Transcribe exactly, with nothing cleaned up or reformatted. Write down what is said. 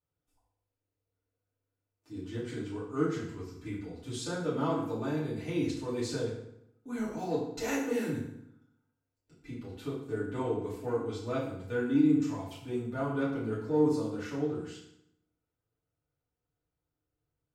The Egyptians were urgent with the people to send them out of the land in haste, for they said, "We are all dead men." The people took their dough before it was leavened, their kneading troughs being bound up in their clothes on their shoulders.